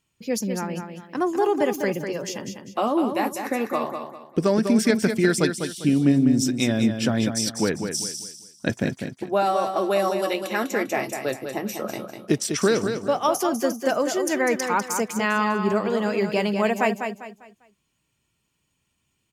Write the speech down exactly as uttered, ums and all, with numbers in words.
Here's something about me. I'm a little bit afraid of the ocean. Oh, that's critical. But the only things you have to fear is like humans and giant squids, I think. Well, a whale would encounter a giant squid potentially. It's true. But also, the, the oceans are very toxic now. You don't really know what you're getting. What if I...